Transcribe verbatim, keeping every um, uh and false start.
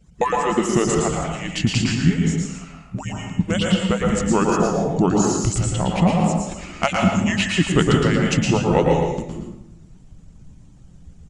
Over the first half year to two years, we measure baby's growth on growth percentile charts, and we usually expect a baby to grow a lot.